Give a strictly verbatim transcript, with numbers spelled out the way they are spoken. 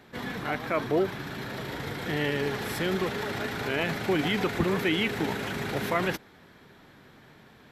acabou é, sendo né, colhida por um veículo, conforme